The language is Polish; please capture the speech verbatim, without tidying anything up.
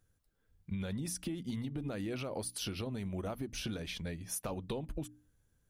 Na niskiej i niby na jeża ostrzyżonej murawie przyleśnej stał dąb us...